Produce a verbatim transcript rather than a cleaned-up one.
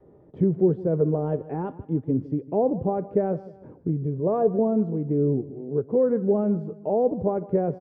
two forty-seven Live app. You can see all the podcasts. We do live ones, we do recorded ones, all the podcasts